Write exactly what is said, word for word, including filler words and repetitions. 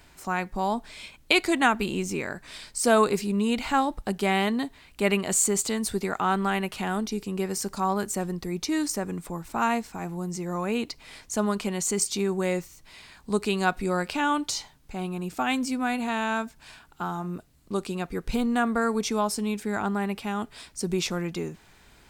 flagpole. It could not be easier. So if you need help, again, getting assistance with your online account, you can give us a call at seven three two, seven four five, five one zero eight. Someone can assist you with looking up your account, paying any fines you might have, um, looking up your PIN number, which you also need for your online account. So be sure to do